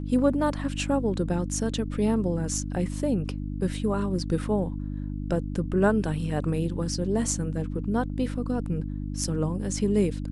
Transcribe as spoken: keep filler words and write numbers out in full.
he would not have troubled about such a preamble as, I think, a few hours before, but the blunder he had made was a lesson that would not be forgotten so long as he lived.